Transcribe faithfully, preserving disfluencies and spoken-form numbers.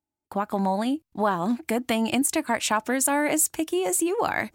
Guacamole? Well, good thing Instacart shoppers are as picky as you are.